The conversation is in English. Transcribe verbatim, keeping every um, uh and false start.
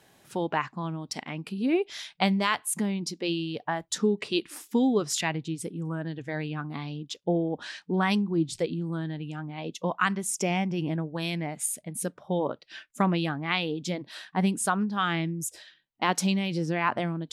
fall back on or to anchor you. And that's going to be a toolkit full of strategies that you learn at a very young age, or language that you learn at a young age, or understanding and awareness and support from a young age. And I think sometimes our teenagers are out there on a